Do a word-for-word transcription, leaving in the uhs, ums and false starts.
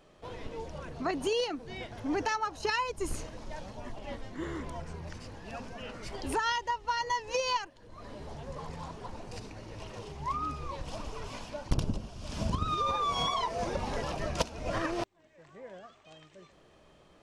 Вадим, вы там общаетесь? Зая, давай наверх!